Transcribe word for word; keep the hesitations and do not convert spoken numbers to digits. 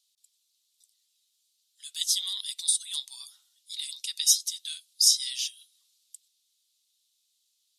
Le bâtiment est construit en bois, il a une capacité de sièges.